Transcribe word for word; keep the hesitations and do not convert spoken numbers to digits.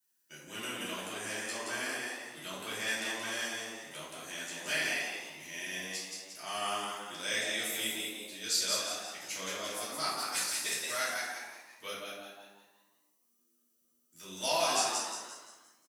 Women, we don't put hands on man. We don't put hands on man. We don't put hands on man. Hands, arm, your legs and your feet to yourself and control your motherfucking mouth. Right? But the law is